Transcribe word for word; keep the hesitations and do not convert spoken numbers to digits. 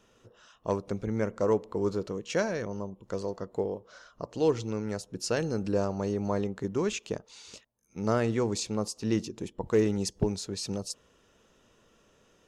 А вот, например, коробка вот этого чая, он нам показал какого, отложена у меня специально для моей маленькой дочки на ее восемнадцатилетие, то есть пока ей не исполнится восемнадцать.